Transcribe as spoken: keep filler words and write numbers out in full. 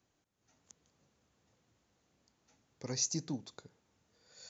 проститутка